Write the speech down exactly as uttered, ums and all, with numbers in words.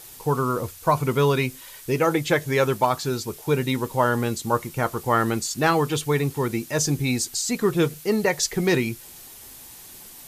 quarter of profitability. They'd already checked the other boxes, liquidity requirements, market cap requirements. Now we're just waiting for the S and P's secretive index committee